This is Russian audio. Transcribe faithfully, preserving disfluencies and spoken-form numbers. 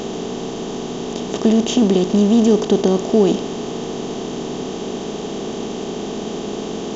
Включи, блядь, не видел, кто такой.